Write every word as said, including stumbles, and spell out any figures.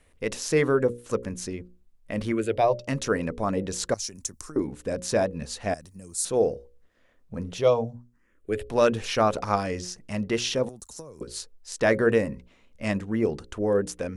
It savored of flippancy, and he was about entering upon a discussion to prove that sadness had no soul, when Joe, with bloodshot eyes and disheveled clothes, staggered in and reeled towards them.